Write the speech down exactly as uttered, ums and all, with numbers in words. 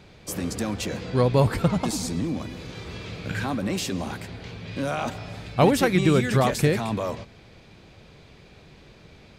things, don't you? Robocop. This is a new one. A combination lock. Uh, I wish I could do a drop kick. Combo.